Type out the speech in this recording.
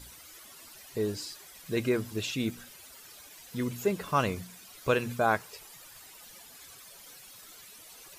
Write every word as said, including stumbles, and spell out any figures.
is they give the sheep, you would think honey, but in fact